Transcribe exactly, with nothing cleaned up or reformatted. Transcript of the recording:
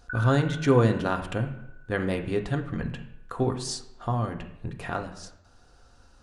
Behind joy and laughter, there may be a temperament, coarse, hard, and callous.